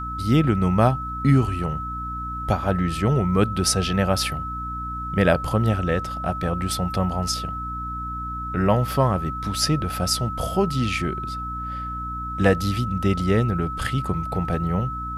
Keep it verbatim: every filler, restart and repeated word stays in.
Bié le nomma Hurion, par allusion au mode de sa génération. Mais la première lettre a perdu son timbre ancien. L'enfant avait poussé de façon prodigieuse. La divine délienne le prit comme compagnon